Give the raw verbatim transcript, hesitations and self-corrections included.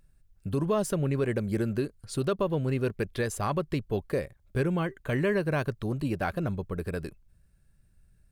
துர்வாச முனிவரிடம் இருந்து சுதபவ முனிவர் பெற்ற சாபத்தைப் போக்க பெருமாள் கள்ளழகராகத் தோன்றியதாக நம்பப்படுகிறது.